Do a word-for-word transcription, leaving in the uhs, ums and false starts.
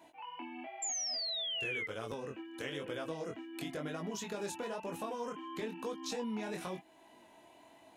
Teleoperador, teleoperador, quítame la música de espera, por favor, que el coche me ha dejado...